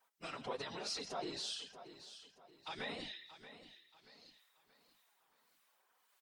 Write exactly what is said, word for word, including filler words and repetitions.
Nós não podemos aceitar isso. Amém?